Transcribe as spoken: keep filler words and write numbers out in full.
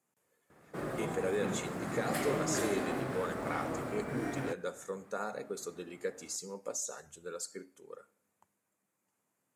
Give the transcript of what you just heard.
e per averci indicato una serie di buone pratiche utili ad affrontare questo delicatissimo passaggio della scrittura.